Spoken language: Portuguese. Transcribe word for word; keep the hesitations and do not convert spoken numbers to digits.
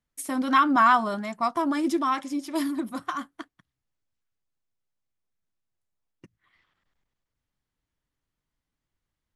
Pensando na mala, né? Qual o tamanho de mala que a gente vai levar?